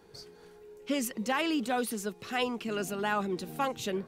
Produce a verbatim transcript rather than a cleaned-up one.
His daily doses of painkillers allow him to function,